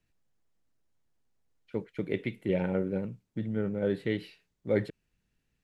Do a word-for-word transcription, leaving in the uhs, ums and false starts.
Çok çok epikti ya harbiden. Bilmiyorum her şey. Bak